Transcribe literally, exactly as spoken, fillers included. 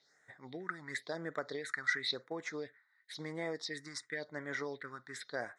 Бурые, местами потрескавшиеся почвы сменяются здесь пятнами желтого песка.